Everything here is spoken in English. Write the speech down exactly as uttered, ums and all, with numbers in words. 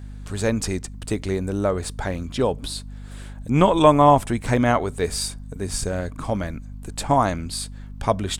presented, particularly in the lowest paying jobs. Not long after he came out with this, this uh, comment, the Times published